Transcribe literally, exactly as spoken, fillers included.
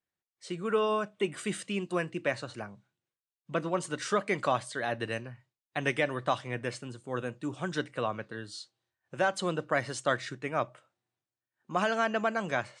siguro tig fifteen to twenty pesos lang. But once the trucking costs are added in, and again we're talking a distance of more than two hundred kilometers, that's when the prices start shooting up. Mahal nga naman ang gas,